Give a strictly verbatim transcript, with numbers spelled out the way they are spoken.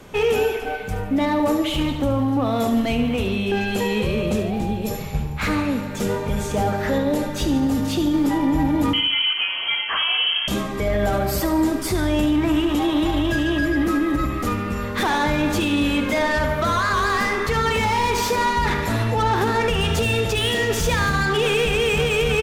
那往事多么美丽，还记得小河清清，记得老松翠林，还记得泛着月下，我和你紧紧相依。